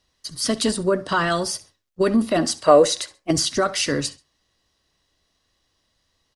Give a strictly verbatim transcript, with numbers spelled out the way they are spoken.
such as wood piles, wooden fence posts, and structures.